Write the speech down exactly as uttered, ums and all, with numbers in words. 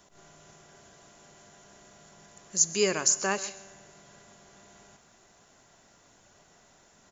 сбер оставь